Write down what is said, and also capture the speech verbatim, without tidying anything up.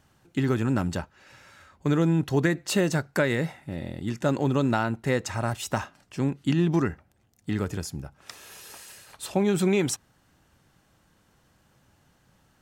읽어주는 남자. 오늘은 도대체 작가의 에, 일단 오늘은 나한테 잘합시다 중 일부를 읽어드렸습니다. 송윤숙님,